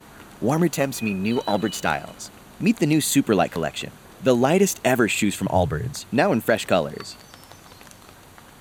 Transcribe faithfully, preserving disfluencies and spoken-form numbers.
Warmer temps mean new Allbirds styles. Meet the new Superlight collection, the lightest ever shoes from Allbirds, now in fresh colors.